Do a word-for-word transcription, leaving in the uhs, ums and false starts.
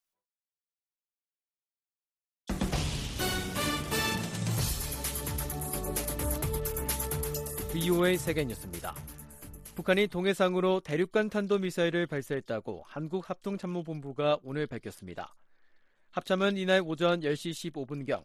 브이오에이 세계뉴스입니다. 북한이 동해상으로 대륙간 탄도미사일을 발사했다고 한국합동참모본부가 오늘 밝혔습니다. 합참은 이날 오전 열 시 십오 분경